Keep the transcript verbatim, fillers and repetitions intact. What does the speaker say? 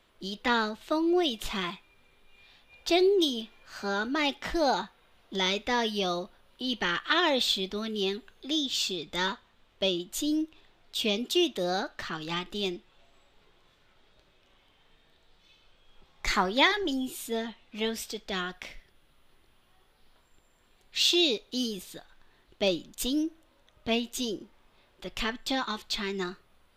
一道风味菜。珍妮和麦克来到有一百二十多年历史的北京全聚德烤鸭店。烤鸭 means roast duck， 是 is 北京 Beijing the capital of China。